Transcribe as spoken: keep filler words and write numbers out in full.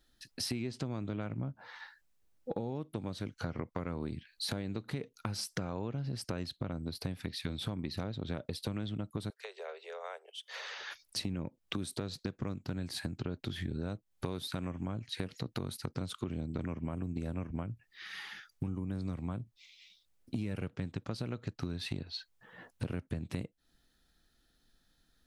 ¿Sigues tomando el arma o tomas el carro para huir? Sabiendo que hasta ahora se está disparando esta infección zombie, ¿sabes? O sea, esto no es una cosa que ya lleva años, sino tú estás de pronto en el centro de tu ciudad, todo está normal, ¿cierto? Todo está transcurriendo normal, un día normal, un lunes normal, y de repente pasa lo que tú decías. De repente